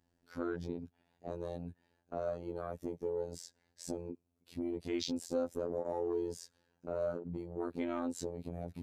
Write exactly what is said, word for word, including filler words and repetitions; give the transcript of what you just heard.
encouraging. And then, uh, you know, I think there was some communication stuff that we'll always uh, be working on so we can have